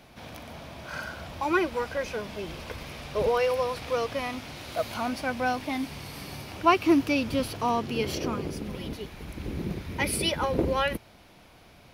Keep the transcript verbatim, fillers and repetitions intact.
All my workers are weak. The oil well's broken, the pumps are broken. Why can't they just all be as strong as me? I see a lot of